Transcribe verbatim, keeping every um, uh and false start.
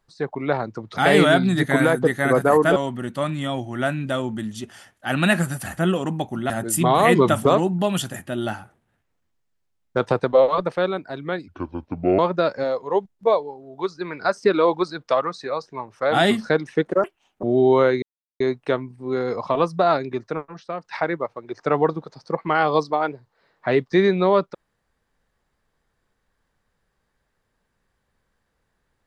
روسيا كلها، انت ايوه يا ابني، متخيل دي دي كلها كانت دي كانت تبقى هتحتل دوله؟ بريطانيا وهولندا وبلجيكا. المانيا كانت هتحتل اوروبا كلها، ما هتسيب آه حته في بالظبط. اوروبا مش هتحتلها. كانت هتبقى واخده فعلا المانيا، كانت هتبقى واخده آه، اوروبا وجزء من اسيا اللي هو جزء بتاع روسيا اصلا، فاهم؟ اي. انت متخيل الفكره؟ وكان خلاص بقى انجلترا مش هتعرف تحاربها، فانجلترا برضو كانت هتروح معاها غصب عنها. هيبتدي ان هو